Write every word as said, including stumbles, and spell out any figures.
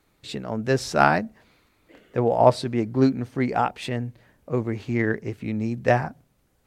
On this side, there will also be a gluten-free option over here if you need that.